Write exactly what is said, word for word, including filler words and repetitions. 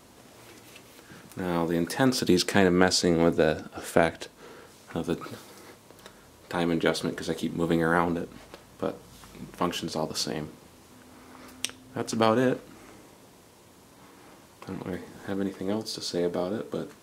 Now the intensity is kind of messing with the effect of the time adjustment because I keep moving around it, but it functions all the same. That's about it. I don't really have anything else to say about it, but